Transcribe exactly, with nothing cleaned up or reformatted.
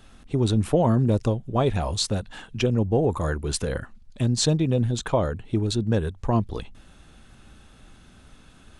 He was informed at the White House that General Beauregard was there, and sending in his card, he was admitted promptly.